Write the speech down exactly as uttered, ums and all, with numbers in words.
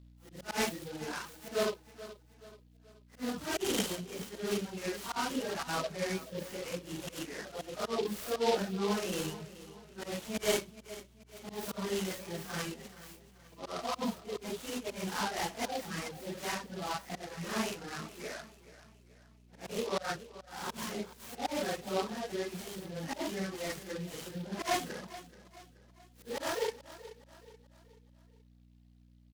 So complaining is really when you're talking about very specific behavior. Like, oh, it was so annoying. My kid has a lateness in assignment. Or, oh, the she's getting up at bedtime, so Jack is off every night around here. Right? Or, I'm not in bed, I don't have dirty things in the bedroom, there's dirty things in the bedroom. The other